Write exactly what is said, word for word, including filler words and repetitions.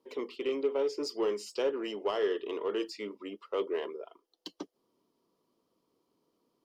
computing devices were instead rewired in order to reprogram them.